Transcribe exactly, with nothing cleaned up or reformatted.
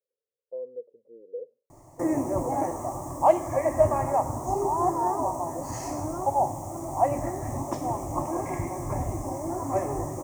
on the to-do list. 아니 되겠다가 아니라 어머 아니